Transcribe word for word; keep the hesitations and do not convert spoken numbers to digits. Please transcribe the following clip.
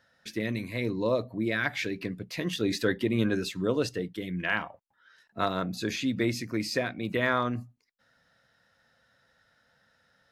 understanding, hey, look, we actually can potentially start getting into this real estate game now. Um, so she basically sat me down,